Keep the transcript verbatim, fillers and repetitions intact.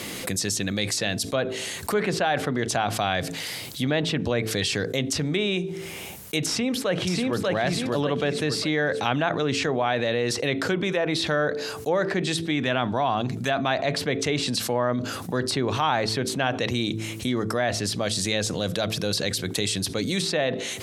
consistent. It makes sense. But quick aside from your top five, you mentioned Blake Fisher, and to me, it seems like he's seems regressed like he's, a little like bit this year. I'm not really sure why that is. And it could be that he's hurt, or it could just be that I'm wrong, that my expectations for him were too high. So it's not that he, he regressed as much as he hasn't lived up to those expectations. But you said